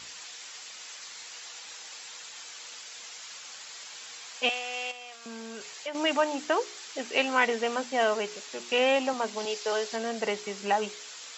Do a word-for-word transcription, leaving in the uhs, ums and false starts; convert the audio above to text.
Em, es muy bonito, es- el mar es demasiado bello. Creo que lo más bonito de San Andrés es la vista.